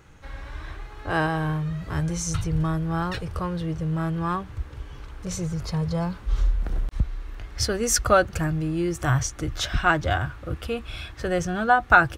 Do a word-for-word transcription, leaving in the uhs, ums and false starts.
um and this is the manual. It comes with the manual. This is the charger. So this cord can be used as the charger. Okay, so there's another pack